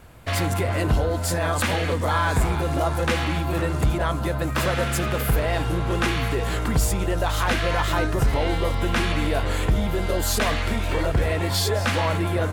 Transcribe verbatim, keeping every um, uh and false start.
Getting whole towns polarized, either love it or leave it. Indeed, I'm giving credit to the fam who believed it, preceding the hype of the hyperbole of the media. Even though some people abandon ship on the other